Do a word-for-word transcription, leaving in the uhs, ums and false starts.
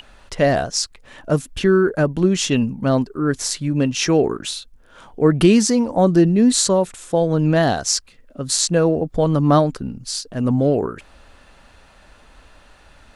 task of pure ablution round Earth's human shores, or gazing on the new soft fallen mask of snow upon the mountains and the moors.